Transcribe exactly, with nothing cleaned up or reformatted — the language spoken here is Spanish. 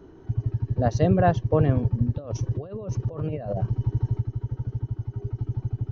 Las hembras ponen dos huevos por nidada.